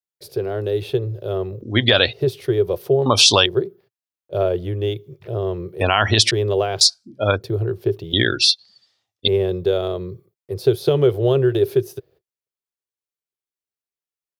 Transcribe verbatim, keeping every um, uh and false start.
in our nation. Um, We've got a history of a form of slavery, uh, unique um, in, in our history in the last uh, two hundred fifty years. And um, and so some have wondered if it's the